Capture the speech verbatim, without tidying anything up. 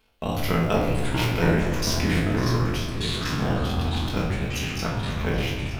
After an evolutionary excuse resort, it is not determinate its application.